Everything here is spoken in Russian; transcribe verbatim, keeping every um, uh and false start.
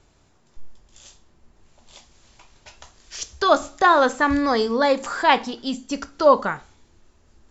что стало со мной лайфхаки из тик тока